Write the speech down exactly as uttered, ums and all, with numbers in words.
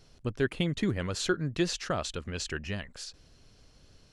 but there came to him a certain distrust of Mister Jenks.